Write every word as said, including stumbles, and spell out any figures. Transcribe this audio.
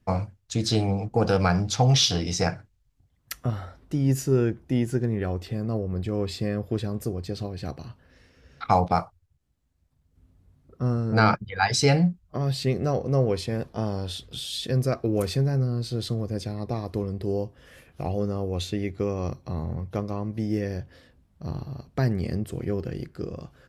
哦，最近过得蛮充实一下。啊，第一次第一次跟你聊天，那我们就先互相自我介绍一下吧。好吧，嗯，那你来先。啊，行，那我那我先啊，是现在我现在呢是生活在加拿大多伦多，然后呢，我是一个嗯刚刚毕业啊、半年左右的一个